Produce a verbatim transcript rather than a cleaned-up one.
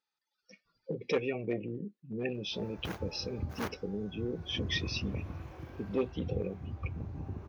Octavian Bellu mène son équipe à cinq titres mondiaux successifs et deux titres olympiques.